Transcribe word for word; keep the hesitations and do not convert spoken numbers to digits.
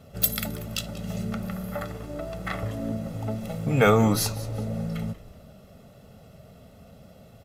Who knows?